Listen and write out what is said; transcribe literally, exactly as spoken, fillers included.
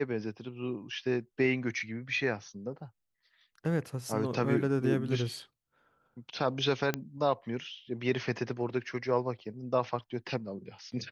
benzetiriz. Bu işte beyin göçü gibi bir şey aslında da. Evet, Abi aslında tabii öyle de bu, bu, diyebiliriz. tabii bu sefer ne yapmıyoruz? Bir yeri fethedip oradaki çocuğu almak yerine daha farklı yöntemle alıyor aslında.